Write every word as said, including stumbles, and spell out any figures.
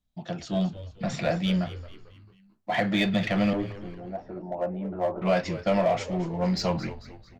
ام كلثوم، الناس القديمه. بحب جدا كمان أقول الناس المغنيين بتوع دلوقتي، وتامر عاشور ورامي صبري.